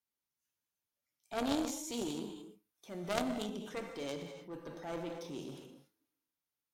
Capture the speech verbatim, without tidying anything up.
Any C can then be decrypted with the private key.